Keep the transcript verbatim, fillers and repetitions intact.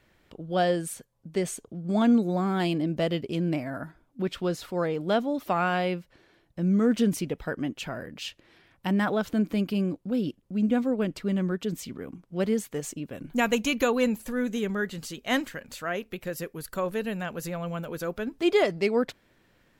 was this one line embedded in there, which was for a level five emergency department charge. And that left them thinking, wait, we never went to an emergency room. What is this even? Now, they did go in through the emergency entrance, right? Because it was COVID and that was the only one that was open? They did. They were. T-